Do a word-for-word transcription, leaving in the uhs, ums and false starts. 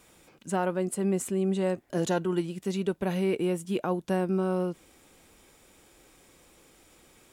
Zároveň si myslím, že řadu lidí, kteří do Prahy jezdí autem,